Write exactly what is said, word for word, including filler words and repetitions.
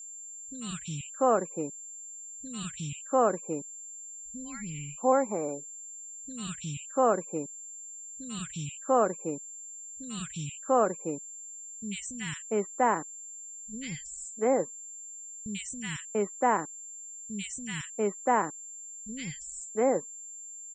Jorge. Jorge. Jorge. Jorge. Jorge. Jorge. Está. This. This. Está. Está. Está. This. This.